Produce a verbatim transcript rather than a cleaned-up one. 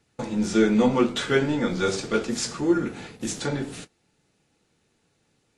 In the normal training on the osteopathic school is twenty